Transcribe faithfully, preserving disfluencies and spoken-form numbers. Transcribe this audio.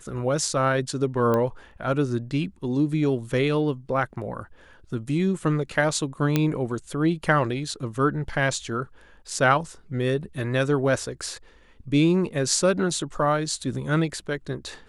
and west sides of the borough out of the deep alluvial vale of Blackmore. The view from the Castle Green over three counties of verdant pasture, South, Mid, and Nether Wessex, being as sudden a surprise to the unexpectant